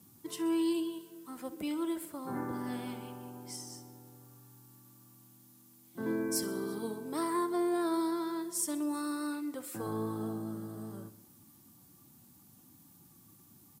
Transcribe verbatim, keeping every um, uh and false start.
dream of a beautiful place, so marvelous and wonderful.